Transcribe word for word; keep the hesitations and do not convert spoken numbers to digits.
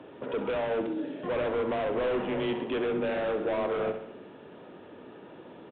To build whatever amount of roads you need to get in there, water.